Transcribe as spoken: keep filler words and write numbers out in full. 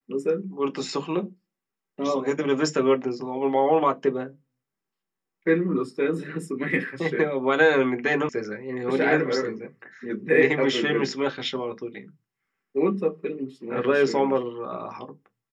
مثلا. بورتو السخنة. بس اه كاتب لفيستا جاردنز، عمر ما عمر ما عتبها. فيلم الأستاذة سمية خشاب. وأنا أنا متضايق إن هو أستاذة، يعني هو مش ليه عارف لازم أستاذة؟ أبدا. متضايق ليه مش أوي فيلم بجد. سمية خشاب على طول يعني؟ وأنت فيلم سمية الرئيس خشاب. عمر حرب.